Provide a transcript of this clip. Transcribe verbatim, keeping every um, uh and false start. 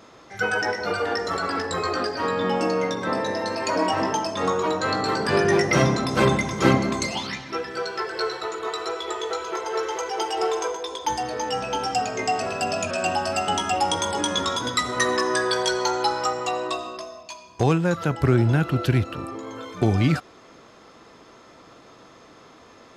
Όλα τα πρωινά του Τρίτου. Ο ήχος